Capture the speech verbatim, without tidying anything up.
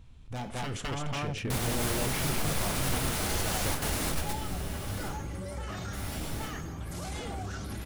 That, that first, first conscious relationship.